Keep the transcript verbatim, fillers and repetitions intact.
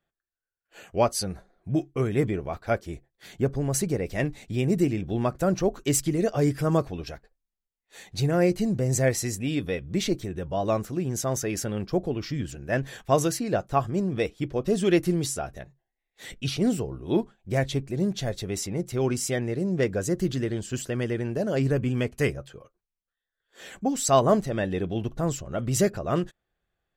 Watson, bu öyle bir vaka ki, yapılması gereken yeni delil bulmaktan çok eskileri ayıklamak olacak. Cinayetin benzersizliği ve bir şekilde bağlantılı insan sayısının çok oluşu yüzünden fazlasıyla tahmin ve hipotez üretilmiş zaten. İşin zorluğu, gerçeklerin çerçevesini teorisyenlerin ve gazetecilerin süslemelerinden ayırabilmekte yatıyor. Bu sağlam temelleri bulduktan sonra bize kalan,